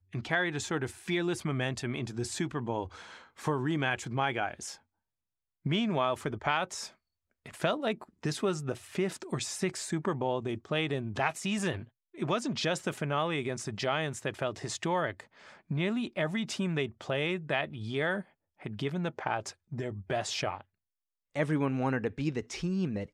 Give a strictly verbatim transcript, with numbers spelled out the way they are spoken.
and carried a sort of fearless momentum into the Super Bowl for a rematch with my guys. Meanwhile, for the Pats, it felt like this was the fifth or sixth Super Bowl they'd played in that season. It wasn't just the finale against the Giants that felt historic. Nearly every team they'd played that year had given the Pats their best shot. Everyone wanted to be the team that